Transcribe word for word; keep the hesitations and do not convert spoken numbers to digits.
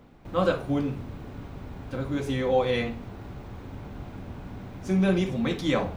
นอกจากคุณจะไปคุยกับ ซี อี โอ เองซึ่งเรื่องนี้ผมไม่เกี่ยว